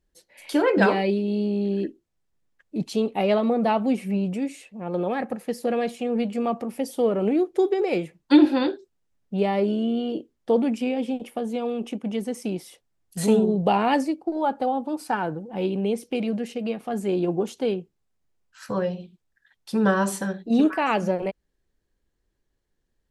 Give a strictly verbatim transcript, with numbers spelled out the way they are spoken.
Que E legal. aí, e tinha, aí ela mandava os vídeos, ela não era professora, mas tinha um vídeo de uma professora, no YouTube mesmo. Uhum, E aí, todo dia a gente fazia um tipo de exercício, do sim, básico até o avançado. Aí, nesse período, eu cheguei a fazer e eu gostei. foi. Que massa, E que em massa. casa, né?